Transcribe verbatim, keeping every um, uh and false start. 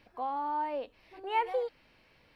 ก้อยเนี่ยพี่